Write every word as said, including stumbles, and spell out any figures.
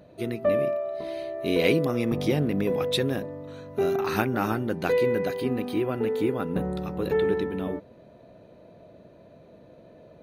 කෙනෙක් නෙවෙයි. ඒ ඇයි මම එමෙ කියන්නේ මේ වචන අහන්න අහන්න දකින්න දකින්න කියවන්න කියවන්න අප ඇතුළේ තිබෙන